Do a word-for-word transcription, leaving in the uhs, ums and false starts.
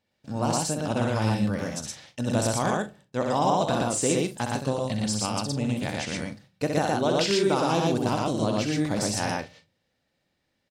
less than other high-end brands. And the best part? They're all about safe, ethical, and responsible manufacturing. Get that luxury vibe without the luxury price tag.